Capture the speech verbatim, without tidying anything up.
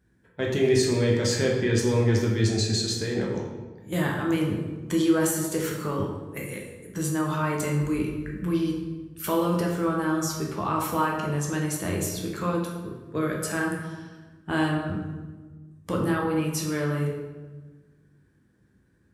I think this will make us happy as long as the business is sustainable. Yeah, I mean, the U S is difficult. It, there's no hiding. We we followed everyone else. We put our flag in as many states as we could. We're at ten. Um, but now we need to really